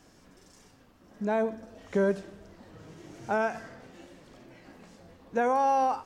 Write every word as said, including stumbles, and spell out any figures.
No? Good. Uh, there are